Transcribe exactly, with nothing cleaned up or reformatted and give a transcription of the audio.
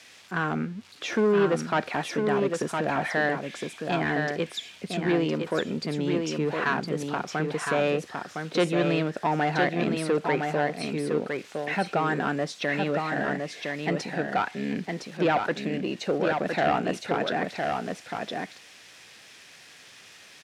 Um, truly, um, this podcast truly would not exist without her, not exist without and her. it's it's and really it's, important it's to me really to have to this platform to, to say platform to genuinely and with all my heart. I am so grateful to so grateful have gone on this journey with her, on this journey and to have gotten and to have the opportunity to work with her on this project. Her on this project.